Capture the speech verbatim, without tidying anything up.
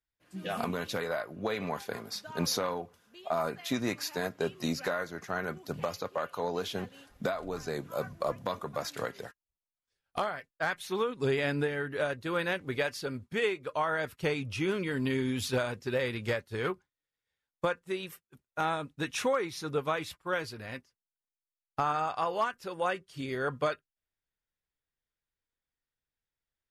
Yeah. I'm going to tell you that. Way more famous. And so uh, to the extent that these guys are trying to, to bust up our coalition, that was a, a, a bunker buster right there. All right, absolutely, and they're uh, doing it. We got some big R F K Junior news uh, today to get to, but the uh, the choice of the vice president, uh, a lot to like here, but